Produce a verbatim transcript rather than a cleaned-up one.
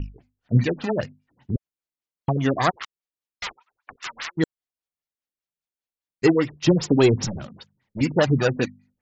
And guess what? On your it works just the way it sounds. You have to go to